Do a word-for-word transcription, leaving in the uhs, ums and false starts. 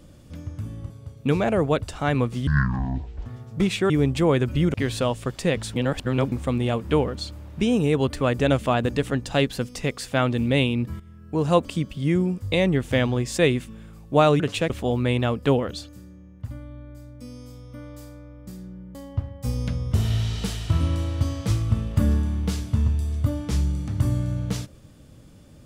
No matter what time of year, be sure you enjoy the beauty of yourself for ticks in or from the outdoors. Being able to identify the different types of ticks found in Maine will help keep you and your family safe while you check the full Maine outdoors.